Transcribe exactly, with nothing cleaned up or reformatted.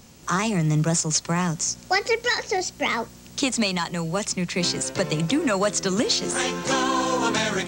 iron than Brussels sprouts. What's a Brussels sprout? Kids may not know what's nutritious, but they do know what's delicious. Franco American.